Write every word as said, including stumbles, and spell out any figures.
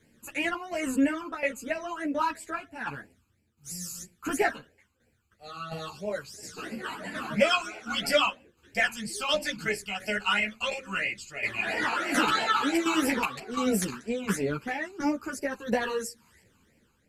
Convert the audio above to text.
This animal is known by its yellow and black stripe pattern. Chris Kepler. Uh, horse. No, we don't. That's insulting, Chris Gethard. I am outraged right now. Easy, easy, easy, okay? Oh, Chris Gethard, that is